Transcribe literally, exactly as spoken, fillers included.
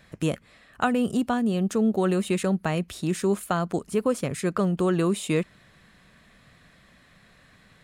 变。二零一八年中国留学生白皮书发布，结果显示更多留学